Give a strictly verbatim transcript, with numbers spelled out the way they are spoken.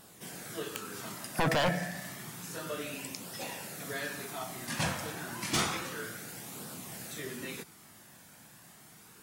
Okay. Somebody radically copied and put on a picture to make it